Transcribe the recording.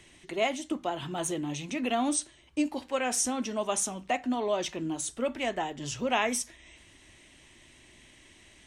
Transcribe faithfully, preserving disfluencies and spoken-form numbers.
crédito para armazenagem de grãos, incorporação de inovação tecnológica nas propriedades rurais